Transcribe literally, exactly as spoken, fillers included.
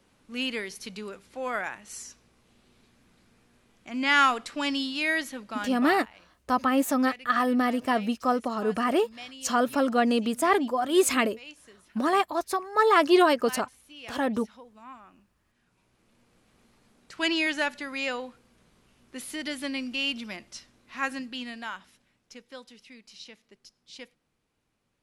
leaders to do it for us. And now twenty years have gone by. तपाईसँग आलमारीका विकल्पहरूबारे छलफल गर्ने विचार गरि छाडे। मलाई अचम्म लागिरहेको छ। तर ढुक twenty years after Rio, the citizen engagement hasn't been enough to filter through to shift the shift